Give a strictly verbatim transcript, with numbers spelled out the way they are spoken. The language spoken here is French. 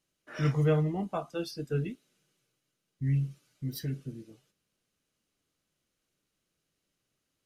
Le Gouvernement partage cet avis ? Oui, monsieur le président.